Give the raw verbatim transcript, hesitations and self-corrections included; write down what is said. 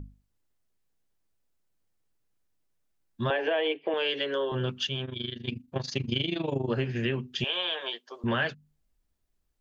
Mas aí com ele no, no time, ele conseguiu reviver o time e tudo mais.